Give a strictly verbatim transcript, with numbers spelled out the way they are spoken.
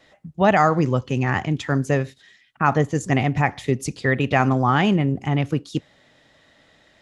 What are we looking at in terms of how this is going to impact food security down the line? And, and if we keep